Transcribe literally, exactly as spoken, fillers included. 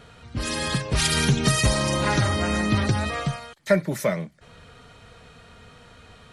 ท่านผู้ฟัง